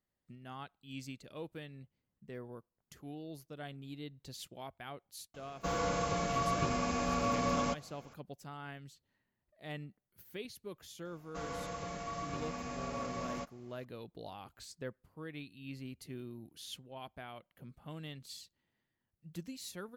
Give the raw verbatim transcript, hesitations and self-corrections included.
not easy to open. There were tools that I needed to swap out stuff. And so I cut myself a couple times. And Facebook servers look more like Lego blocks. They're pretty easy to swap out components. Do these servers